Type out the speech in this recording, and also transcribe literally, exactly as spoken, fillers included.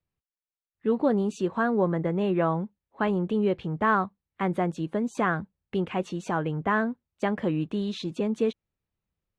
如果您喜欢我们的内容，欢迎订阅频道，按赞及分享，并开启小铃铛，将可于第一时间接